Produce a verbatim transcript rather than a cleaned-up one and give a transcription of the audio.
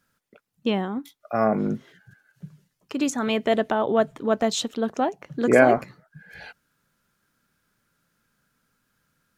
Yeah. Um, Could you tell me a bit about what, what that shift looked like? Looks yeah. like?